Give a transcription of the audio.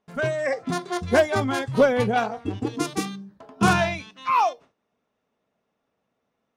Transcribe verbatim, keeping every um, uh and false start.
Fe, que ella me cuela. Ay, oh.